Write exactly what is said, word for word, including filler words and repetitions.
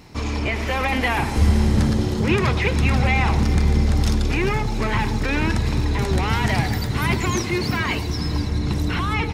In surrender, we will treat you well. You will have food and water. High tone to fight.